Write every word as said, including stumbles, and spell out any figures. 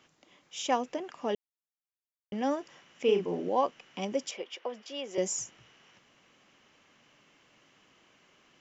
Shelton Colonel Faber Walk and the Church of Jesus.